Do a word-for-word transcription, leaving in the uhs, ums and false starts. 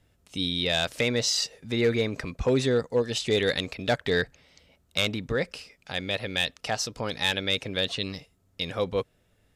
the uh, famous video game composer, orchestrator, and conductor, Andy Brick. I met him at Castle Point Anime Convention in Hoboken.